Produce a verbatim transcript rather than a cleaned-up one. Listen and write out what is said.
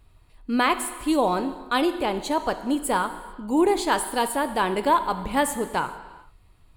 Max Theon आणि त्यांच्या पत्नीचा गूढशास्त्राचा दांडगा अभ्यास होता.